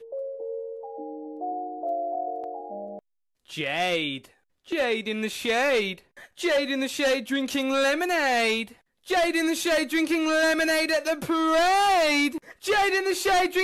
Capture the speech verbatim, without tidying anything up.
Jade. Jade in the shade. Jade in the shade drinking lemonade. Jade in the shade drinking lemonade at the parade. Jade in the shade drinking